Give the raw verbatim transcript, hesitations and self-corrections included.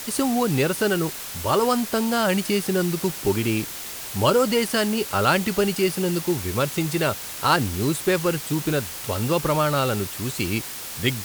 దేశం ఓ నిరసనను బలవంతంగా అణిచేసినందుకు పొగిడి, మరో దేశాన్ని అలాంటి పని చేసినందుకు విమర్శించిన ఆ న్యూస్ పేపర్ చూపిన ద్వంద్వ ప్రమాణాలను చూసి దిగ్